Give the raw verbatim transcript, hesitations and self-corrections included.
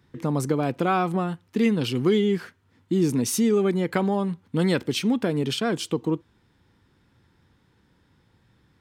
мозговая травма, три ножевых и изнасилование, камон. Но нет, почему-то они решают, что круто.